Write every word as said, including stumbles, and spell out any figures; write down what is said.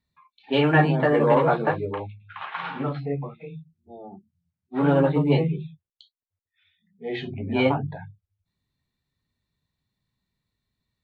Tiene una lista de lo que le falta. No sé por qué. No. Uno de los ingredientes. Es su primera falta.